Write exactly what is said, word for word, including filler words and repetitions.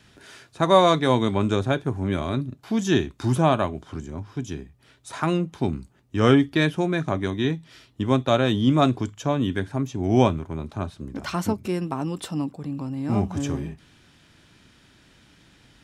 사과 가격을 먼저 살펴보면 후지, 부사라고 부르죠. 후지, 상품, 열 개 소매 가격이 이번 달에 이만 구천이백삼십오 원으로 나타났습니다. 다섯 개는 만 오천 원 꼴인 거네요. 어, 그렇죠. 네.